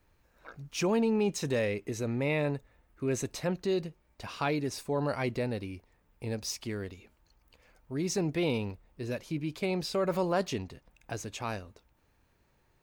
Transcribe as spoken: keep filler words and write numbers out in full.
Joining me today is a man who has attempted to hide his former identity in obscurity. Reason being is that he became sort of a legend as a child.